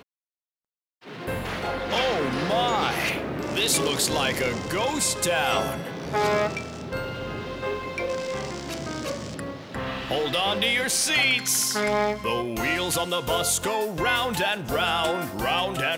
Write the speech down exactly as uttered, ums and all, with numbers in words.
Oh my! This looks like a ghost town. Hold on to your seats. The wheels on the bus go round and round, round and